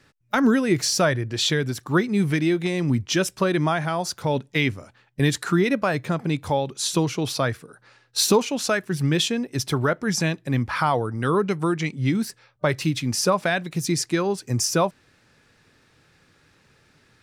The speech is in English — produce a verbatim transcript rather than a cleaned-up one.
I'm really excited to share this great new video game we just played in my house called Ava, and it's created by a company called Social Cipher. Social Cipher's mission is to represent and empower neurodivergent youth by teaching self-advocacy skills and self-